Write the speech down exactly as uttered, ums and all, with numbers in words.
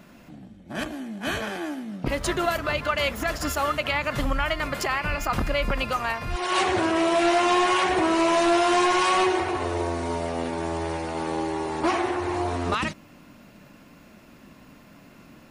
H two R பைக்கோட exhaust sound கேட்கறதுக்கு முன்னாடி நம்ம சேனலை சப்ஸ்கிரைப் பண்ணிக்கோங்க.